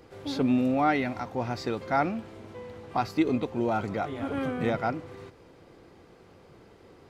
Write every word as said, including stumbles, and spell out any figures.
Hmm. Semua yang aku hasilkan pasti untuk keluarga, ya, ya kan?